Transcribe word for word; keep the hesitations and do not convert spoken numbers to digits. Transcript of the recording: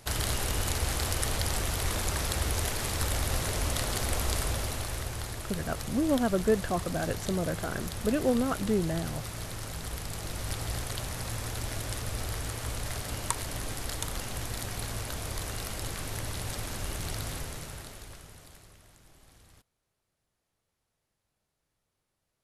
Put it up. We will have a good talk about it some other time, but it will not do now.